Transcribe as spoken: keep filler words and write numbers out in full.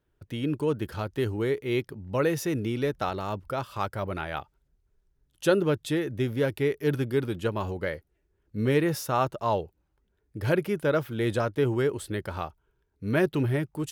خواتین کو دکھاتے ہوئے ایک بڑے سے نیلے تالاب کا خاکہ بنایا۔ چند بچے دیویا کے ارد گرد جمع ہو گئے۔ میرے ساتھ آؤ، گھر کی طرف لے جاتے ہوئے اس نے کہا، میں تمہیں کچھ